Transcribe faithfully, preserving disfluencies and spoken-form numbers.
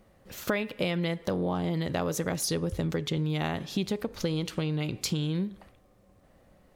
Frank Amnett, the one that was arrested within Virginia, he took a plea in twenty nineteen.